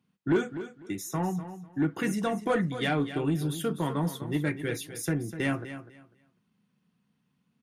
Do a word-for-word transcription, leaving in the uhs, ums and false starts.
Le décembre, le président Paul Biya autorise cependant son évacuation sanitaire.